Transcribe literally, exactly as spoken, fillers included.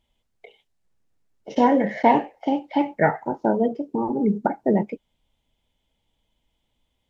khá là khác khác khác rõ so với các món miền Bắc, đó là cái